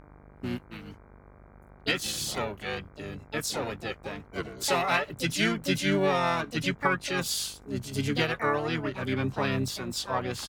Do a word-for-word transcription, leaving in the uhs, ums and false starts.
Mm-mm. It's so good, dude. It's so addicting. It is. So, uh, did you did you uh did you purchase? Did you, did you get it early? Have you been playing since August